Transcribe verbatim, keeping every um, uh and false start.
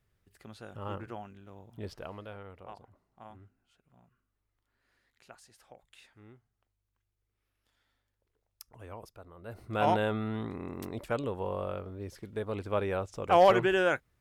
kan man säga. Ja. Daniel och... Just det, ja, men det har jag hört ja, alltså. Ja, mm. Så det var klassiskt hak. Mm. Ja, spännande. Men ja. um, ikväll då var vi skulle, det var lite varierat. Så det ja, så. Det blir det